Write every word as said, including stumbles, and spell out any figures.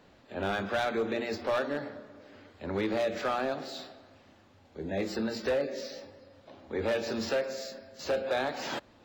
And I'm proud to have been his partner. And we've had triumphs. We've made some mistakes. We've had some sex setbacks.